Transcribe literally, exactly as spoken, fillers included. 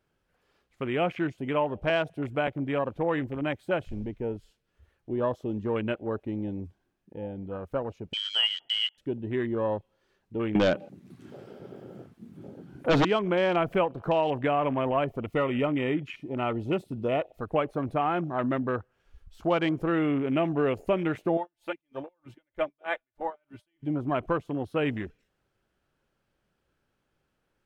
It's for the ushers to get all the pastors back in the auditorium for the next session, because we also enjoy networking and, and uh, fellowship. It's good to hear you all doing that. As a young man, I felt the call of God on my life at a fairly young age, and I resisted that for quite some time. I remember sweating through a number of thunderstorms, thinking the Lord was going to come back before I had received Him as my personal Savior.